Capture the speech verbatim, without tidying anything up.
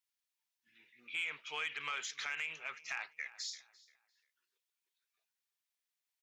He employed the most cunning of tactics.